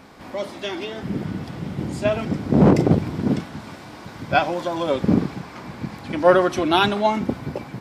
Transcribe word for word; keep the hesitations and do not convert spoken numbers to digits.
Crosses down here, set them. That holds our load. To convert over to a nine to one,